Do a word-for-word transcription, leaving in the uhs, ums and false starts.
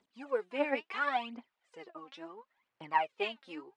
"You were very kind," said Ojo, "and I thank you.